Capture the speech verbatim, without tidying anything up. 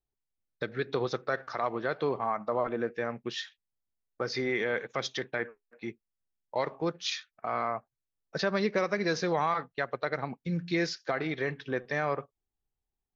तबीयत तो हो सकता है खराब हो जाए, तो हाँ दवा ले लेते हैं हम कुछ, बस ये फर्स्ट एड टाइप की। और कुछ आ, अच्छा मैं ये कह रहा था कि जैसे वहाँ क्या पता, अगर हम इन केस गाड़ी रेंट लेते हैं और